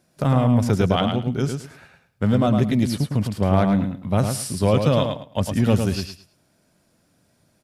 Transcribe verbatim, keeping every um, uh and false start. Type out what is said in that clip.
da haben, was ja sehr beeindruckend ist. Wenn wir mal einen Blick in die Zukunft wagen, was sollte aus Ihrer Sicht